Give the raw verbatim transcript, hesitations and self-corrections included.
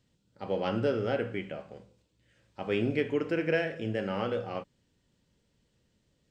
அப்போ வந்தது தான் ரிப்பீட் ஆகும். அப்போ இங்கே கொடுத்துருக்கிற இந்த நாலு ஆப்